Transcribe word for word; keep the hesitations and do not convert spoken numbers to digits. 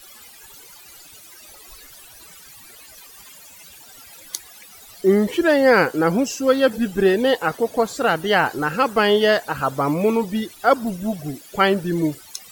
Nhwiren a n'ahosuo yɛ bibire ne akokɔ srade a n'ahaban yɛ ahabammono bi abubugu kwan bi mu.